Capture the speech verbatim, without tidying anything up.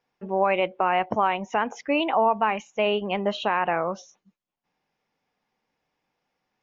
Avoid it by applying sunscreen or by staying in the shadows.